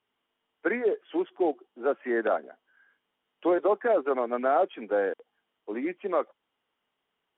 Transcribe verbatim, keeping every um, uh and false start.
prije sudskog zasjedanja. To je dokazano na način da je licima